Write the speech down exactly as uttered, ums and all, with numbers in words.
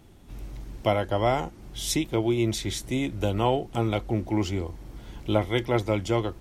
Per acabar, sí que vull insistir de nou en la conclusió: les regles del joc